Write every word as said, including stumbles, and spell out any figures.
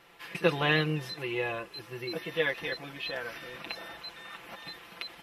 The lens, the, uh, the... Okay, Derek, here, move your shadow, please.